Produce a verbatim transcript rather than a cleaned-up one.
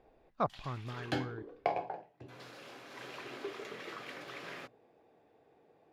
Upon my word.